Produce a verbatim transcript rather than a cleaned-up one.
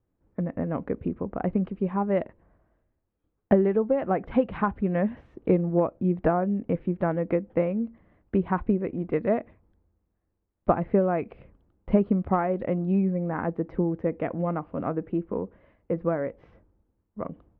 and they're not good people. But I think if you have it a little bit, like take happiness in what you've done. If you've done a good thing, be happy that you did it. But I feel like taking pride and using that as a tool to get one up on other people is where it's wrong.